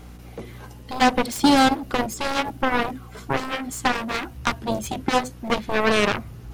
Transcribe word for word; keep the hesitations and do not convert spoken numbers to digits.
La versión con Sean Paul fue lanzada a principios de febrero.